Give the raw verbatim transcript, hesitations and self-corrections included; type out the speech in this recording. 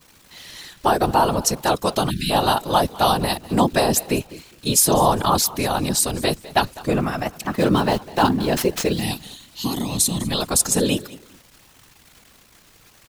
paikan päällä, mutta sitten täällä kotona vielä laittaa ne nopeasti isoon astiaan, jos on vettä. Kylmää vettä. Kylmää vettä ja sitten silleen haroo sormilla, koska se liikkuu.